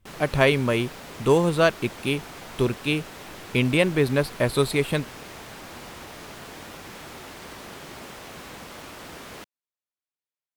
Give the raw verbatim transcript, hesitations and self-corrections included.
ਅਠਾਈ ਮਈ ਦੋ ਹਜ਼ਾਰ ਇੱਕੀ ਤੁਰਕੀ, ਇੰਡੀਅਨ ਬਿਜ਼ਨਸ ਐਸੋਸੀਏਸ਼ਨ